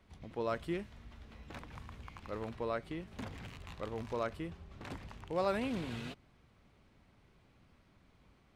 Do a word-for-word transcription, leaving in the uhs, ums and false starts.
Vamos pular aqui. Agora vamos pular aqui. Agora vamos pular aqui. Ou ela nem...